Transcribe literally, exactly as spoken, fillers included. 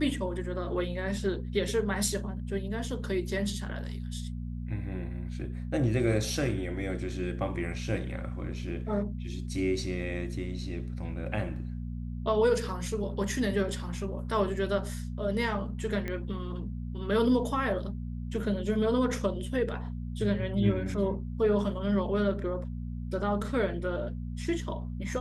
壁球我就觉得我应该是也是蛮喜欢的，就应该是可以坚持下来的一个事情。嗯嗯，是。那你这个摄影有没有就是帮别人摄影啊，或者是就是接一些接一些不同的案子？呃，我有尝试过，我去年就有尝试过，但我就觉得，呃，那样就感觉，嗯，没有那么快乐，就可能就是没有那么纯粹吧，就感觉你有的时候会有很多那种为了，比如得到客人的需求，你需要。